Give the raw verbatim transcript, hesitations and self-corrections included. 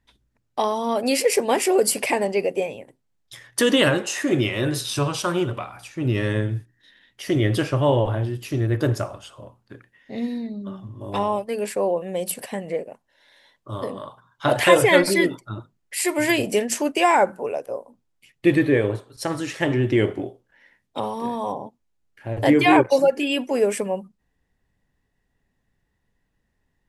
哦，你是什么时候去看的这个电影？这个电影还是去年的时候上映的吧？去年，去年这时候还是去年的更早的时候，对。嗯，哦，哦，那个时候我们没去看这个。对，呃，哦，他还还有像是现在是，啊，是不是已经出第二部了都？对对对，我上次去看就是第二部，对，哦，还有第二那第二部和部是第一部有什么？